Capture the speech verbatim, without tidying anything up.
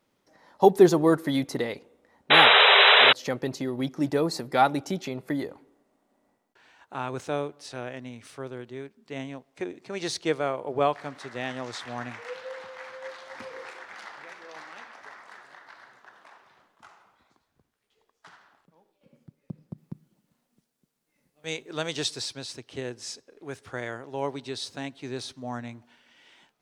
Hope there's a word for you today. Now, let's jump into your weekly dose of godly teaching for you. Uh, without uh, any further ado, Daniel, can, can we just give a, a welcome to Daniel this morning? Let me, let me just dismiss the kids with prayer. Lord, we just thank you this morning